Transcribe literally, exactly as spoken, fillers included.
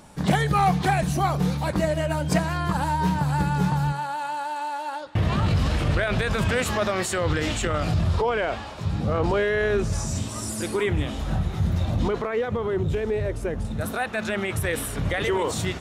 Came on control, I did it on time. Прям ты это включишь потом все, бля, и чё? Коля, мы... Прикури мне. Мы проябываем Джемми икс икс. Да срать на Джемми икс икс. Голливуд щит.